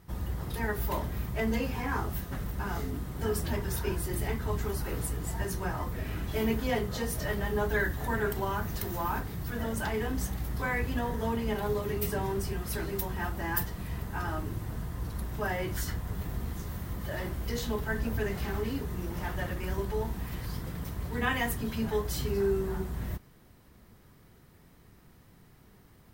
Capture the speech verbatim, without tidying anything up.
They're full. And they have um, those type of spaces and cultural spaces as well. And again, just an, another quarter block to walk for those items where, you know, loading and unloading zones, you know, certainly will have that. Um, but the additional parking for the county, we have that available. We're not asking people to